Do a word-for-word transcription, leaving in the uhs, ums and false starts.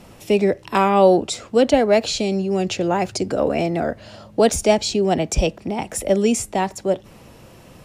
figure out what direction you want your life to go in or what steps you want to take next. At least that's what